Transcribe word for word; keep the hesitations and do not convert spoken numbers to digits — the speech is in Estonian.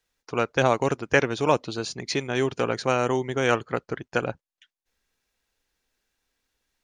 Tuleb teha korda terves ulatuses ning sinna juurde oleks vaja ruumi ka jalgratturitele.